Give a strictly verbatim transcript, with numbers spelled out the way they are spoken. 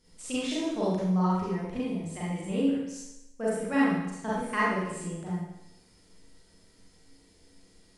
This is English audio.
distinction of holding loftier opinions than his neighbors was the ground of his advocacy of them.